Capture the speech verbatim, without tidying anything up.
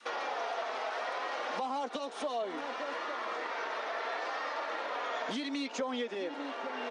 Bahar Toksoy. yirmi iki on yedi.